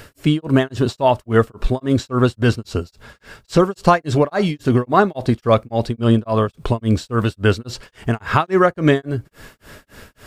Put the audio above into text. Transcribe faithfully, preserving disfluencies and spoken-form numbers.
field management software for plumbing service businesses. ServiceTitan is what I use to grow my multi-truck, multi-million dollar plumbing service business, and I highly recommend